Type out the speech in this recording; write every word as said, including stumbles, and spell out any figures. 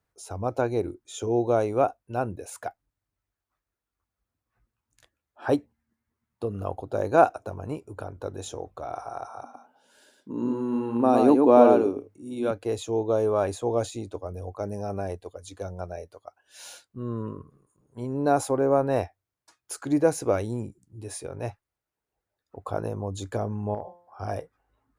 妨げる障害は何ですか？はい。どんなお答えが頭に浮かんだでしょうか？うーん、まあよくある言い訳、障害は忙しいとかね、お金がないとか、時間がないとか。うん、みんなそれはね、作り出せばいいんですよね。お金も時間も、はい。